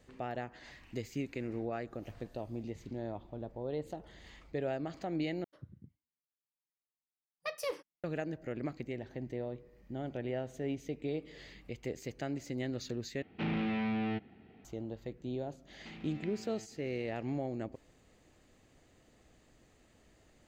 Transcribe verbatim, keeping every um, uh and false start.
para decir que en Uruguay con respecto a dos mil diecinueve bajó la pobreza, pero además también los grandes problemas que tiene la gente hoy, ¿no? En realidad se dice que este, se están diseñando soluciones siendo efectivas, incluso se armó una